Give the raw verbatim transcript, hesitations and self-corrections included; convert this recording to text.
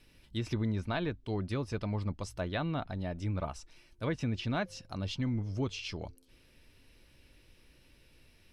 Если вы не знали, то делать это можно постоянно, а не один раз. Давайте начинать, а начнем мы вот с чего.